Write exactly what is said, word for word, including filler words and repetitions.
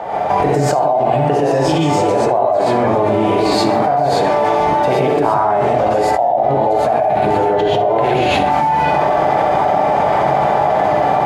the dissolving. This is easy as well as remove the suppressor. Take time and let us all go back to the original location.